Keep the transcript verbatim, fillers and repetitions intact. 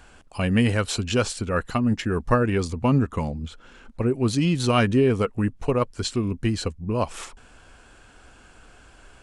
I may have suggested our coming to your party as the Bundercombes, but it was Eve's idea that we put up this little piece of bluff.